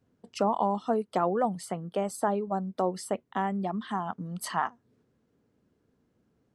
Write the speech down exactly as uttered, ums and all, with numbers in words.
約左我去九龍城嘅世運道食晏飲下午茶